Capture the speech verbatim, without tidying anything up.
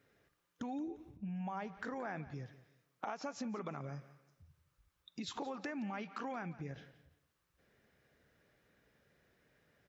To micro ampere, ऐसा symbol बना हुआ है, इसको बोलते हैं माइक्रो एम्पियर।